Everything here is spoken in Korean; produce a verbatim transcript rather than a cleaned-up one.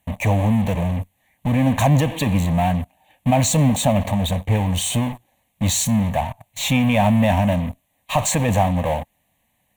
교훈들을 우리는 간접적이지만 말씀 묵상을 통해서 배울 수 있습니다. 시인이 안내하는 학습의 장으로